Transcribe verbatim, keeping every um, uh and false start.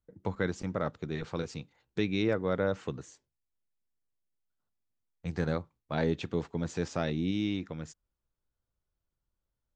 porcaria sem parar, porque daí eu falei assim, peguei, agora foda-se, entendeu? Aí, tipo, eu comecei a sair, comecei...